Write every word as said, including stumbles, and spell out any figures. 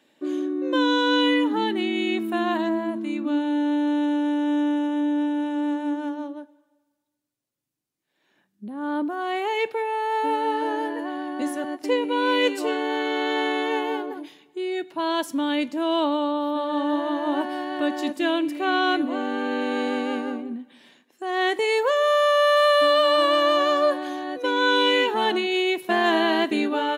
My honey, fare thee well. Now my apron is up to my chin. You pass my door, but you don't come in. Fare thee well, my honey, fare thee well.